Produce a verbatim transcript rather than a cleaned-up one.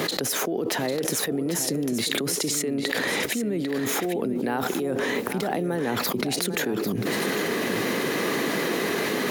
Das Vorurteil, dass Feministinnen nicht lustig sind, vier Millionen vor und nach ihr wieder einmal nachdrücklich zu töten.